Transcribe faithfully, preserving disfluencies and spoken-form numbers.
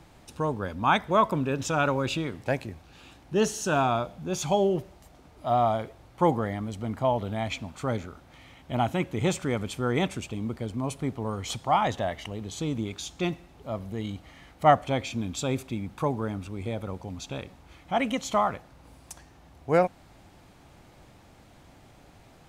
program. Mike, welcome to Inside O S U. Thank you. This, uh, this whole uh, program has been called a national treasure. And I think the history of it's very interesting because most people are surprised actually to see the extent of the fire protection and safety programs we have at Oklahoma State. How did it get started? Well,